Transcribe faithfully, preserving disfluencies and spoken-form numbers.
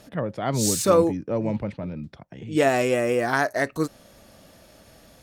character. I haven't watched so, One, Piece, uh, One Punch Man in time. Yeah, yeah, yeah. Because